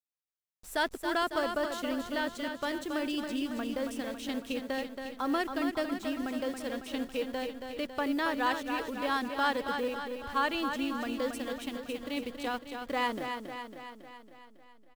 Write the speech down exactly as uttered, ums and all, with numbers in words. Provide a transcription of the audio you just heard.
सतपुड़ा पर्बत श्रृंखला च पंचमढ़ी जीवमंडल संरक्षण खेतर, अमरकंटक जीवमंडल संरक्षण खेतर ते पन्ना राश्ट्री उद्यान भारत दे ठारें जीवमंडल संरक्षण खेतरें बिच्चा त्रै न।